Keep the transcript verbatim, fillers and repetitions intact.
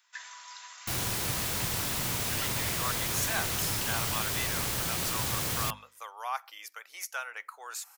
New York accepts Adam Ottavino, who comes over from the Rockies, but he's done it at Coors